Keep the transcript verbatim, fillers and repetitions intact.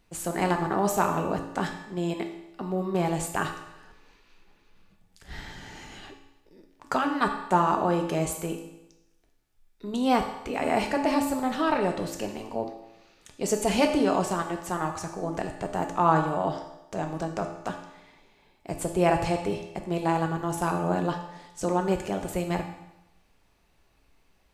se on elämän osa-aluetta, niin mun mielestä kannattaa oikeasti miettiä ja ehkä tehdä semmoinen harjoituskin, niin kuin, jos et sä heti jo osaa nyt sanoa, kun sä kuuntelet tätä, että aa joo, toi on muuten totta. Että sä tiedät heti, että millä elämän osa-alueella sulla on niitä keltaisia merkkejä.